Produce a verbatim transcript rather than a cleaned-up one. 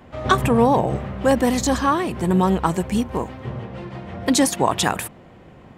After all, we're better to hide than among other people. And just watch out for